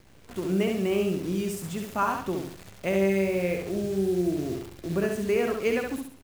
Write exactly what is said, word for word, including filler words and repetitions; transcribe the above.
neném, e isso de fato é, o, o brasileiro ele acostuma